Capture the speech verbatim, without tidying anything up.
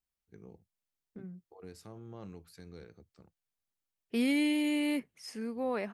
けど、うん。俺さんまんろくせんぐらいで買ったの。ええー、すごい。